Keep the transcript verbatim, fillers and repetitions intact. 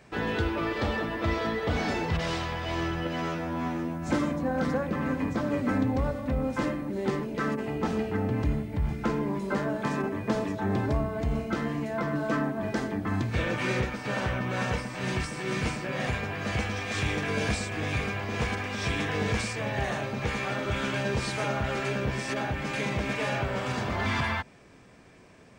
I run as far as I can go.